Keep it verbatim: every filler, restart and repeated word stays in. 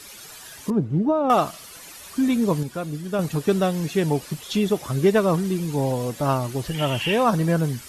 그러면 누가 흘린 겁니까? 민주당 접견 당시에 뭐 구치소 관계자가 흘린 거다고 생각하세요? 아니면은